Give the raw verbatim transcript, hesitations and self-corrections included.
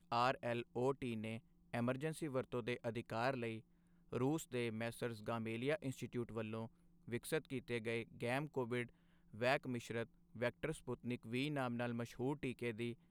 R L O T ਨੇ emergency ਵਰਤੋਂ ਦੇ ਅਧਿਕਾਰ ਲਈ ਰੂਸ ਦੇ ਮੈਸਰਜ਼ ਗਮਾਲੇਆ ਇੰਸਟੀਚਿਊਟ ਵੱਲੋਂ ਵਿਕਸਤ ਕੀਤੇ ਗਏ ਗੈਮ ਕੋਵਿਡ ਵੈਕ ਮਿਸ਼ਰਤ ਵੈਕਟਰ ਸਪੁਤਨਿਕ ਵੀ ਨਾਮ ਨਾਲ ਮਸ਼ਹੂਰ ਟੀਕੇ ਦੀ